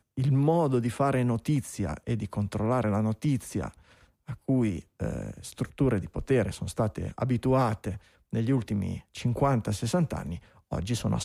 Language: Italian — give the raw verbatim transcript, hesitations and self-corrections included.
il modo di fare notizia e di controllare la notizia a cui eh, strutture di potere sono state abituate negli ultimi cinquanta sessanta anni, oggi sono